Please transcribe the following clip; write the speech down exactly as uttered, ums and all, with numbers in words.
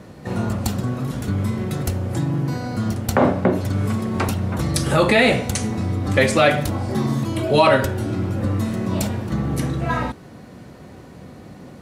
Okay, tastes like water.